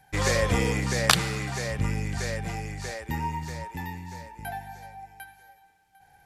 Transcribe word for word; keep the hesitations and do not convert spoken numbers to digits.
Betty, Betty, Betty, Betty, Betty.